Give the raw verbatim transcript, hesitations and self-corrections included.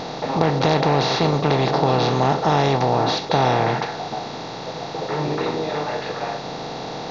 but that was simply because my eye was tired.